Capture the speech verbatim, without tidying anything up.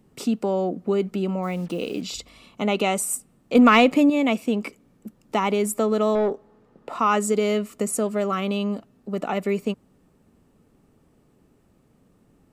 people would be more engaged. And I guess, in my opinion, I think that is the little positive, the silver lining with everything.